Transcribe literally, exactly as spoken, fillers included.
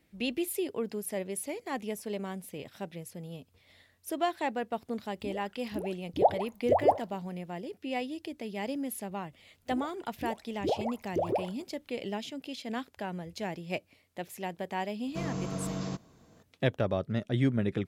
BBC Urdu service है। नादिया सुलेमान से खबरें सुनिए। सुबह खैबर पख्तूनख्वा के इलाके हवेलियां के करीब गिरकर तबाह होने वाले पीआईए के तैयारे में सवार तमाम अफराद की लाशें निकाल ली गई हैं, जबकि लाशों की शनाख्त का अमल जारी है। तफसीलात बता रहे हैं आबिद हुसैन। एबटाबाद में अयूब मेडिकल